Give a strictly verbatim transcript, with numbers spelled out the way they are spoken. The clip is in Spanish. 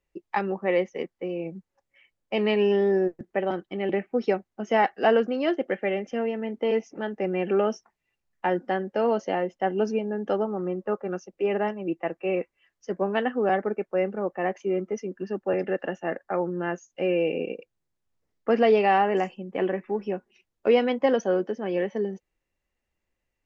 a mujeres este, en el, perdón, en el refugio. O sea, a los niños de preferencia obviamente es mantenerlos al tanto, o sea, estarlos viendo en todo momento, que no se pierdan, evitar que se pongan a jugar porque pueden provocar accidentes o incluso pueden retrasar aún más eh, pues la llegada de la gente al refugio. Obviamente a los adultos mayores se les